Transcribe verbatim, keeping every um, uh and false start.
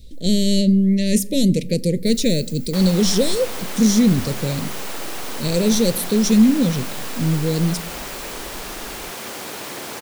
а эспандер, который качает, вот он его сжал, пружина такая, а разжаться-то уже не может. У него одна